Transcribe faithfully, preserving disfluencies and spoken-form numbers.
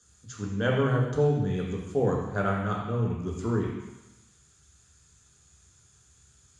which would never have told me of the fourth had I not known of the three.